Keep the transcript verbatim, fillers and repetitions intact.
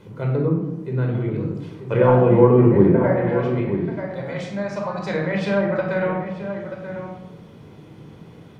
കണ്ടതും ഇന്ന് അനുഭവിക്കുന്നത്. രമേശിനെ സംബന്ധിച്ച് രമേശ് ഇവിടുത്തെ ഒരു ഇവിടുത്തെ ഒരു